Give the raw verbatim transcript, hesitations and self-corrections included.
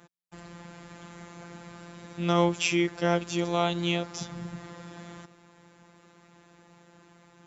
Научи, как дела нет.